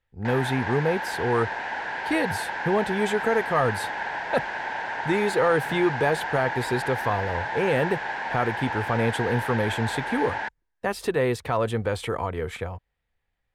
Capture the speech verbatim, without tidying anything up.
nosy roommates, or kids who want to use your credit cards. These are a few best practices to follow and how to keep your financial information secure. That's today's College Investor Audio Show.